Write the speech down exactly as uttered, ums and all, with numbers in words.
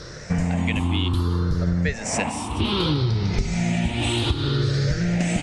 I'm gonna be a physicist.